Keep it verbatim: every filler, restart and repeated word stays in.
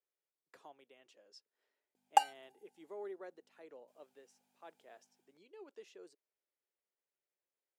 Call Me Danchez. And if you've already read the title of this podcast, then you know what this show's